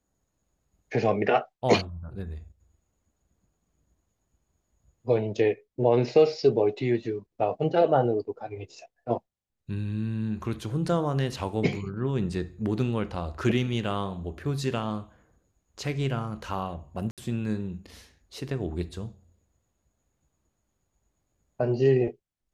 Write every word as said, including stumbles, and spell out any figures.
죄송합니다. 어, 아닙니다. 네네. 그건 이제 원소스 멀티유즈가 혼자만으로도 가능해지잖아요. 음, 그렇죠. 혼자만의 작업물로 이제 모든 걸 다 그림이랑 뭐 표지랑 책이랑 다 만들 수 있는 시대가 오겠죠? 단지